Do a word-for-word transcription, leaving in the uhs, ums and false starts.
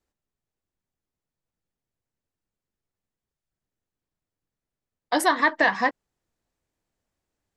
اصلا حتى حتى